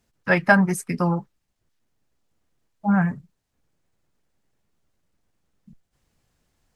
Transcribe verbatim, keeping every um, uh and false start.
はいたんですけど、はい。